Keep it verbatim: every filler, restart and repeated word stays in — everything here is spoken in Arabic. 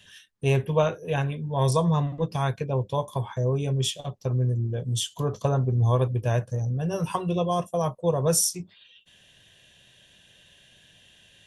هي بتبقى يعني معظمها متعة كده وطاقة وحيوية، مش أكتر من ال... مش كرة قدم بالمهارات بتاعتها يعني، مع إن أنا الحمد لله بعرف ألعب كورة بس.